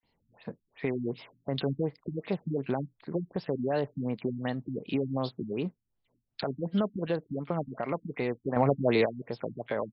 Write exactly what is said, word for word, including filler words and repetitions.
S sí, entonces creo que sí, el plan creo que sería definitivamente irnos de ahí. Tal vez no por el tiempo en aplicarlo, porque tenemos la probabilidad de que salga peor.